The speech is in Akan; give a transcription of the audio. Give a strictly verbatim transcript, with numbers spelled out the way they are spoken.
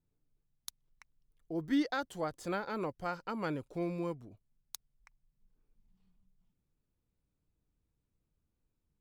Obi ato atena anɔpa ama ne kɔn mu abu.